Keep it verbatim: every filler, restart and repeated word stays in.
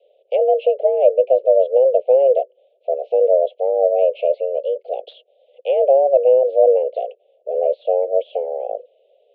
And then she cried because there was none to find it, for the thunder was far away chasing the eclipse. And all the gods lamented when they saw her sorrow.